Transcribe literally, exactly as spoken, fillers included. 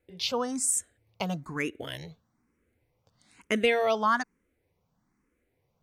Good choice and a great one. And there are a lot of